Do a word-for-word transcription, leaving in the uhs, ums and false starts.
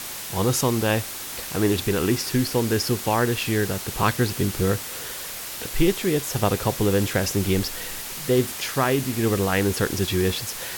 on a Sunday. I mean, there's been at least two Sundays so far this year that the Packers have been poor. The Patriots have had a couple of interesting games. They've tried to get over the line in certain situations.